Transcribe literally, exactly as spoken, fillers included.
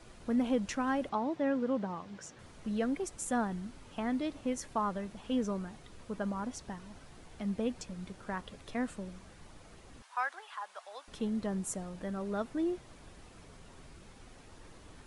When they had tried all their little dogs, the youngest son handed his father the hazelnut with a modest bow, and begged him to crack it carefully. Hardly had the old king done so than a lovely